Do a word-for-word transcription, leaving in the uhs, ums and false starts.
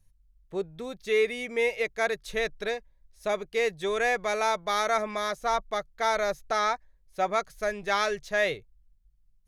पुद्दुचेरीमे एकर क्षेत्र सबकेँ जोड़यवला बारहमासा पक्का रस्ता सभक सञ्जाल छै।